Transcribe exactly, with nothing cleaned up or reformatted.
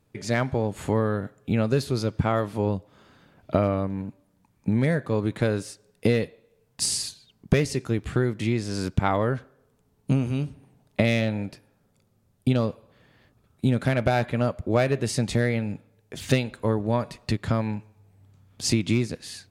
example for, you know, this was a powerful um, miracle because it basically proved Jesus' power. Mm-hmm. And, you know, you know, kind of backing up, why did the centurion think or want to come see Jesus?